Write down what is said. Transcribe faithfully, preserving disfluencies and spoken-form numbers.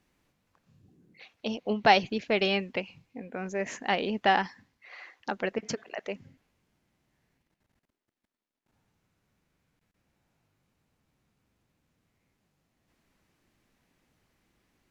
Es un país diferente, entonces ahí está, aparte el chocolate.